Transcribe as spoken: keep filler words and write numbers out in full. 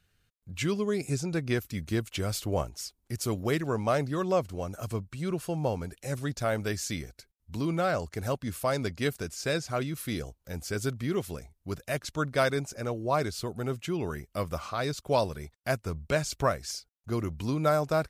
Jewelry isn't a gift you give just once. It's a way to remind your loved one of a beautiful moment every time they see it. Blue Nile can help you find the gift that says how you feel and says it beautifully, with expert guidance and a wide assortment of jewelry of the highest quality at the best price. Go to Blue Nile dot